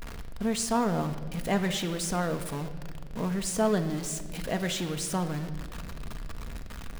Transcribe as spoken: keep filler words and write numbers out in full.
But her sorrow, if ever she were sorrowful, or her sullenness, if ever she were sullen,